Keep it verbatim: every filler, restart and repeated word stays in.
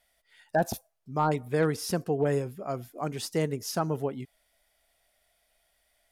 That's my very simple way of, of understanding some of what you